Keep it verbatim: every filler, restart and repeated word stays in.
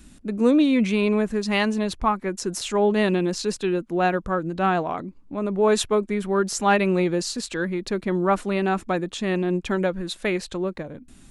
The gloomy Eugene, with his hands in his pockets, had strolled in and assisted at the latter part in the dialogue. When the boy spoke these words slightingly of his sister, he took him roughly enough by the chin and turned up his face to look at it.